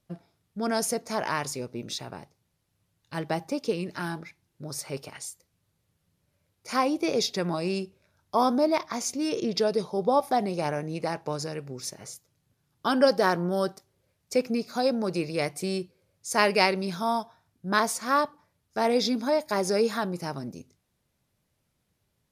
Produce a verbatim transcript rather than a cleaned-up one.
مناسب تر ارزیابی می شود. البته که این امر مضحک است. تایید اجتماعی عامل اصلی ایجاد حباب و نگرانی در بازار بورس است. آن را در مد، تکنیک‌های مدیریتی، سرگرمی‌ها، مذهب و رژیم‌های غذایی هم می‌توان دید.